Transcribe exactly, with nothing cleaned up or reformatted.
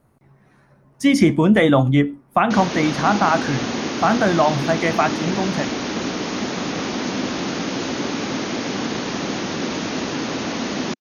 支持本地農業，反抗地產霸權，反對浪費嘅發展工程